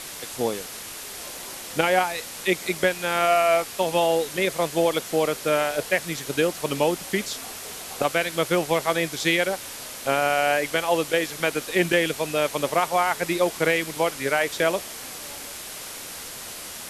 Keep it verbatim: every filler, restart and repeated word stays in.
voor je? Nou ja, ik, ik ben uh, toch wel meer verantwoordelijk voor het, uh, het technische gedeelte van de motorfiets. Daar ben ik me veel voor gaan interesseren. Uh, ik ben altijd bezig met het indelen van de, van de vrachtwagen die ook gereden moet worden, die rijd ik zelf.